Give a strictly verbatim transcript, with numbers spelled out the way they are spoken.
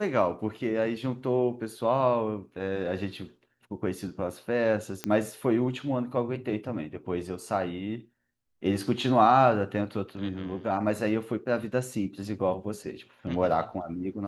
legal, porque aí juntou o pessoal, é, a gente ficou conhecido pelas festas, mas foi o último ano que eu aguentei também. Depois eu saí, eles continuaram, até outro outro Uhum, lugar, mas aí eu fui pra vida simples, igual você. Tipo, fui morar uhum, com um amigo